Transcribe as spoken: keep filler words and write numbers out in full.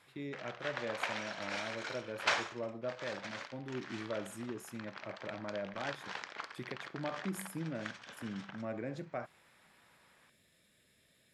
Que atravessa, né, a água atravessa para o outro lado da pedra, mas quando esvazia, assim, a, a, a maré baixa, fica tipo uma piscina, assim, uma grande parte